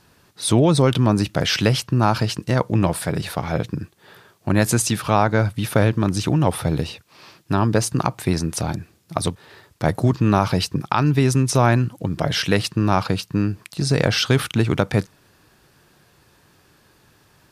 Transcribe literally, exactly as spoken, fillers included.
So sollte man sich bei schlechten Nachrichten eher unauffällig verhalten. Und jetzt ist die Frage, wie verhält man sich unauffällig? Na, am besten abwesend sein. Also bei guten Nachrichten anwesend sein und bei schlechten Nachrichten diese eher schriftlich oder per